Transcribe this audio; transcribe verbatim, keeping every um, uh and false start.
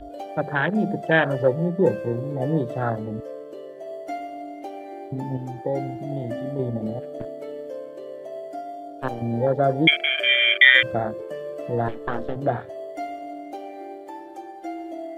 và Thái thì thực ra nó giống như kiểu cái món mì xào mình mình tôm cái mì cái mì này nó hành theo gia vị và lá soda.